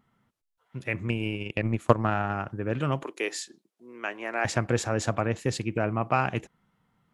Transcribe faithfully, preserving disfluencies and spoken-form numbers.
Es mi, es mi forma de verlo, ¿no? Porque es, mañana esa empresa desaparece, se quita del mapa.